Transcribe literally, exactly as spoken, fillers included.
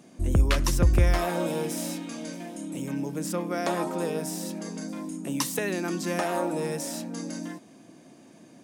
And you acting so careless, and you moving so reckless, and you say that I'm jealous.